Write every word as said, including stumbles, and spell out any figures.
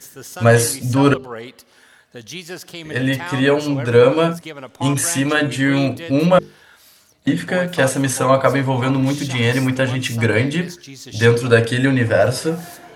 mas dura... ele cria um drama em cima de um, uma específica, que essa missão acaba envolvendo muito dinheiro e muita gente grande dentro daquele universo.